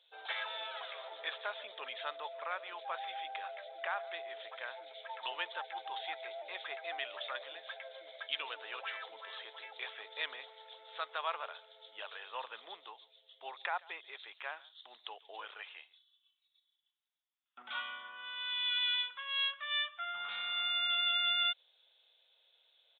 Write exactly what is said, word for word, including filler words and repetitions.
Está sintonizando Radio Pacífica, K P F K, noventa punto siete F M Los Ángeles y noventa y ocho punto siete F M Santa Bárbara y alrededor del mundo por K P F K punto org.